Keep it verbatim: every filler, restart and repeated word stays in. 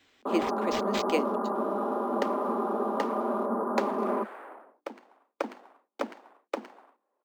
his Christmas gift.